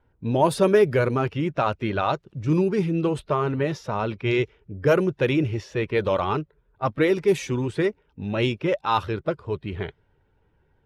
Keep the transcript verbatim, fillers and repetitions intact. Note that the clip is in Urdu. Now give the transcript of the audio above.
موسم گرما کی تعطیلات جنوبی ہندوستان میں سال کے گرم ترین حصے کے دوران اپریل کے شروع سے مئی کے آخر تک ہوتی ہیں۔